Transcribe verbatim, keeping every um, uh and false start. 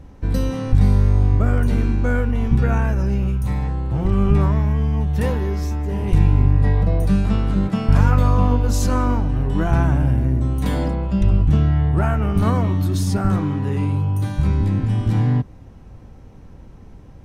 Burning, burning brightly on a long terrace day, out of a sunrise, running on to Sunday.